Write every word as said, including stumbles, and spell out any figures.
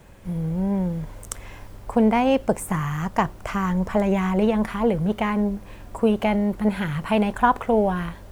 อืมคุณได้ปรึกษากับทางภรรยาหรือยังคะหรือมีการคุยกันปัญหาภายในครอบครัว